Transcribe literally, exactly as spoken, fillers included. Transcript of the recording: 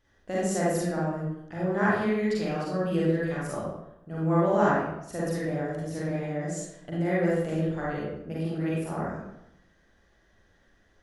Then said Sir Gawain, I will not hear your tales nor be of your counsel. No more will I, said Sir Gareth and Sir Gaheris, and therewith they departed, making great sorrow.